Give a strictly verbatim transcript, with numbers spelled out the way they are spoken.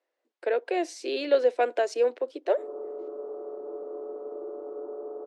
Creo que sí, los de fantasía un poquito.